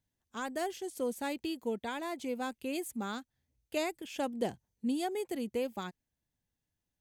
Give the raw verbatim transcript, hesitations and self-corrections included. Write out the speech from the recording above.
આદર્શ સોસાયટી ગોટાળા જેવા કેસમાં કેગ શબ્દ નિયમિત રીતે વાંચ